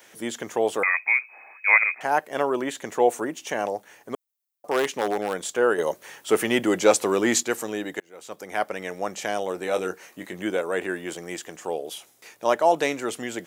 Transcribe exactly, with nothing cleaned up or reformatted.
These controls are a hack and a release control for each channel, and they're operational when we're in stereo. So if you need to adjust the release differently because you have something happening in one channel or the other, you can do that right here using these controls. Now, like all dangerous music